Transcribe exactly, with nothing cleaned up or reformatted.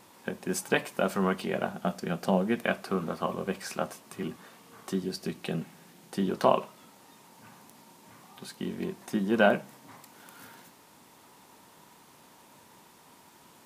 ett streck där för att markera att vi har tagit ett hundratal och växlat till tio stycken tiotal. Då skriver vi tio där.